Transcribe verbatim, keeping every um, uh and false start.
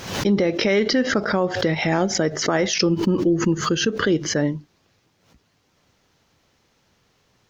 In der Kälte verkauft der Herr seit zwei Stunden ofenfrische Brezeln.